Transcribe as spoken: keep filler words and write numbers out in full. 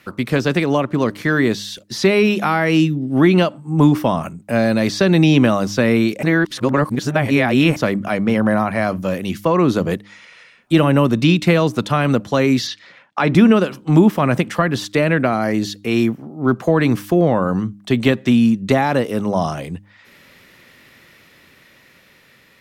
because I think a lot of people are curious. Say I ring up MUFON and I send an email and say, so I, I may or may not have uh, any photos of it. You know, I know the details, the time, the place. I do know that MUFON, I think, tried to standardize a reporting form to get the data in line.